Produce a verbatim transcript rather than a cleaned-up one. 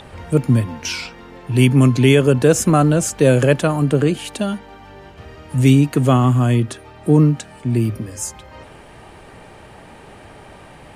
wird Mensch. Leben und Lehre des Mannes, der Retter und Richter, Weg, Wahrheit und Leben ist.